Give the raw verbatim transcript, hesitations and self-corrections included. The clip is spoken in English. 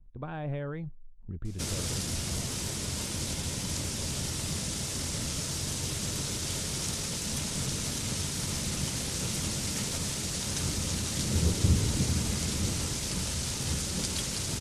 Goodbye, Harry, repeated Dorothy.